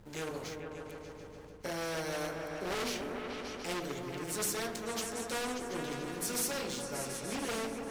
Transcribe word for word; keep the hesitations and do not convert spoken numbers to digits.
de euros. Uh, hoje, em dois mil e dezassete, nós votamos, em dois mil e dezasseis, dá-se uma ideia,